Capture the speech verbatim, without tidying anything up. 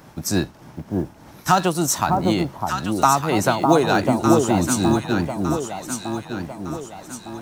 不治，不治，它就是产业，搭配上未来预估数字。